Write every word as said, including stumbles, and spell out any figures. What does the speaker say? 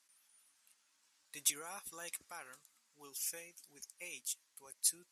The giraffe-like pattern will fade with age to a two-tone.